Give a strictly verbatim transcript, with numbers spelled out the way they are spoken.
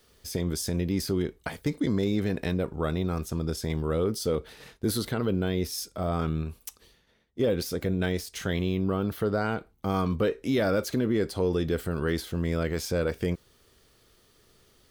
same vicinity. So we, I think we may even end up running on some of the same roads. So this was kind of a nice, um, yeah, just like a nice training run for that. Um, but yeah, that's going to be a totally different race for me. Like I said, I think